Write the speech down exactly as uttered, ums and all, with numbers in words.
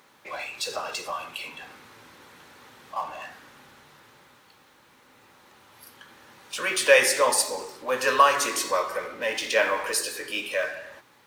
way to thy divine kingdom. Amen. To read today's Gospel, we're delighted to welcome Major General Christopher Geeker,